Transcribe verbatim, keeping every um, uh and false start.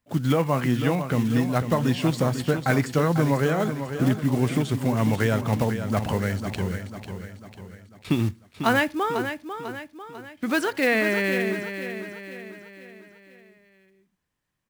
Coup de love en région, comme les, la plupart des choses, ça se fait à l'extérieur de Montréal, et les plus gros shows se font à Montréal quand on parle de la province de Québec. Honnêtement, honnêtement, honnêtement, je peux pas dire que...